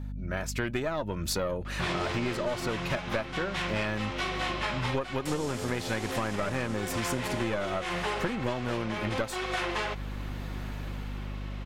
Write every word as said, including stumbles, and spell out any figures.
mastered the album. So uh, he is also Ket Vector, and what what little information I could find about him is he seems to be a pretty well-known industrial